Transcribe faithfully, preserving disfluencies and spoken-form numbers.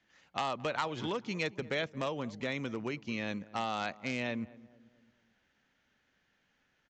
Uh, but I was looking at the Beth Mowins game of the weekend, uh, and